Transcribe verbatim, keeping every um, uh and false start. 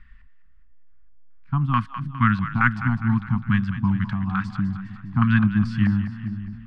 Comes off quarters of back-to-back World Cup wins in Bogota last year. Comes into this year